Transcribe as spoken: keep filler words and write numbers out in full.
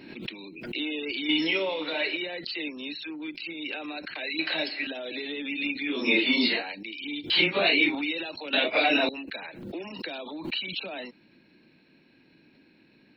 inyoka iyatshengisa ukuthi amakhasi lawo lelebilikiyo ngelinjani ikhipha ibuyela khona phana kumgaba umgaba ukhitshwa